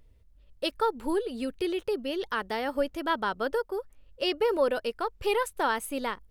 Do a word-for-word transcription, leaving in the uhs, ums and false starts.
ଏକ ଭୁଲ୍ utility bill ଆଦାୟ ହୋଇଥିବା ବାବଦକୁ ଏବେ ମୋର ଏକ ଫେରସ୍ତ ଆସିଲା।